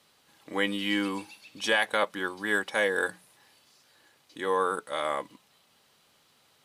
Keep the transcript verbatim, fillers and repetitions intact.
when you jack up your rear tire, your um,